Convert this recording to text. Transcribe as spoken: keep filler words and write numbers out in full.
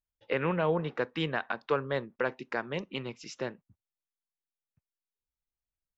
en una única tina actualment pràcticament inexistent.